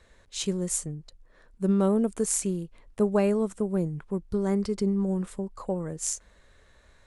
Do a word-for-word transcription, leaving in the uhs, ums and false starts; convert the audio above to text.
She listened. The moan of the sea, the wail of the wind were blended in mournful chorus.